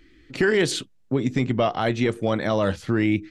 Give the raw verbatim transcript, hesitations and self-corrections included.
Curious what you think about I G F one L R three